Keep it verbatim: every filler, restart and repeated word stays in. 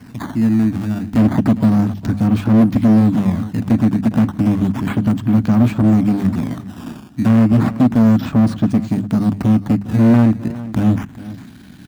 ক্যাম্পটা করা তাকে আরো সামনের দিকে নিয়ে যাওয়া, এতে করে কাঠগুলো হচ্ছে সে কাঠগুলোকে আরো সামনে এগিয়ে নিয়ে যাওয়া, সংস্কৃতিকে তার অর্থনৈতিক উন্নয়নকে